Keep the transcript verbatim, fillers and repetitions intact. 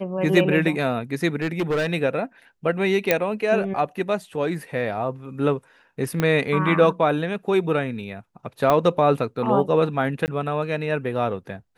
किसी बोलिए नहीं ब्रीड तो। हाँ किसी ब्रीड की बुराई नहीं कर रहा। बट मैं ये कह रहा हूँ कि यार हम्म। आपके पास चॉइस है, आप मतलब इसमें इंडी डॉग हाँ। पालने में कोई बुराई नहीं है, आप चाहो तो पाल सकते हो। लोगों और का बस क्या। माइंडसेट बना हुआ कि नहीं यार बेकार होते हैं।